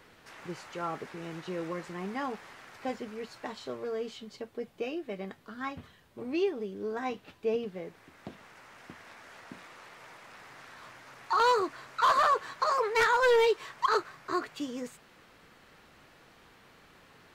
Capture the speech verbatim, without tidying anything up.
this job at the Angie Awards, and I know it's because of your special relationship with David, and I really like David. Oh, oh, oh, Mallory! Oh, oh, geez.